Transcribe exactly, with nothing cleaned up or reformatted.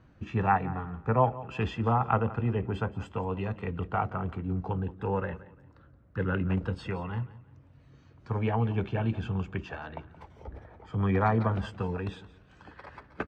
Rayman, però se si va ad aprire questa custodia, che è dotata anche di un connettore per l'alimentazione, troviamo degli occhiali che sono speciali, sono i Ray-Ban Stories.